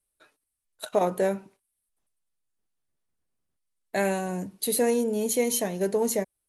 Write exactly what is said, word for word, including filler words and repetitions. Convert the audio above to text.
好的，嗯，就相当于您先想一个东西。